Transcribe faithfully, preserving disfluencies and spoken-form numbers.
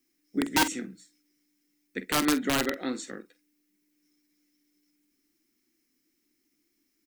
with visions, the camel driver answered.